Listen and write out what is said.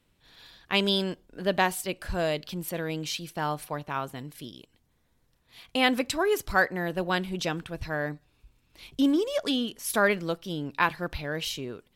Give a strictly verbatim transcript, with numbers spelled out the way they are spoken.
I mean, the best it could, considering she fell four thousand feet. And Victoria's partner, the one who jumped with her, immediately started looking at her parachute